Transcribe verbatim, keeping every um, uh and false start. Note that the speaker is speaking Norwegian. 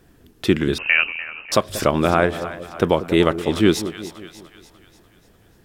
tydeligvis sagt fra om det her tilbake i hvert fall tjue